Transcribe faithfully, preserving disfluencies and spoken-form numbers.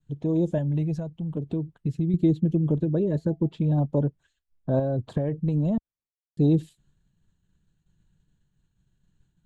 करते हो या फैमिली के साथ तुम करते हो, किसी भी केस में तुम करते हो भाई, ऐसा कुछ यहाँ पर थ्रेट नहीं है। सेफ